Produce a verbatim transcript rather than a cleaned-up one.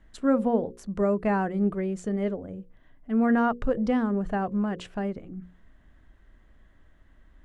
Revolts broke out in Greece and Italy, and were not put down without much fighting.